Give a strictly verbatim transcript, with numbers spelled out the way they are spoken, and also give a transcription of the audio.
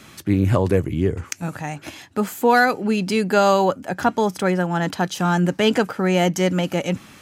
It's being held every year. Okay. Before we do go, a couple of stories I want to touch on. The Bank of Korea did make an